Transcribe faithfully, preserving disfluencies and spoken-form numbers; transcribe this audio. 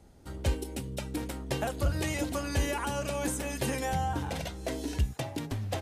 طلي طلي عروستنا